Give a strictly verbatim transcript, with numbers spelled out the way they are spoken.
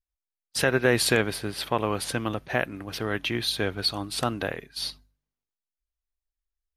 Saturday services follow a similar pattern with a reduced service on Sundays.